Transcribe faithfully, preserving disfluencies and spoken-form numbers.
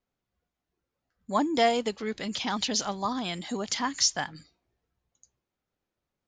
One day the group encounters a lion who attacks them.